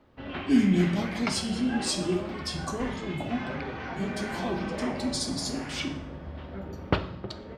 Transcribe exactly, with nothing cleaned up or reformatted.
Il n'est pas précisé si le petit corps regroupe l'intégralité de ces objets.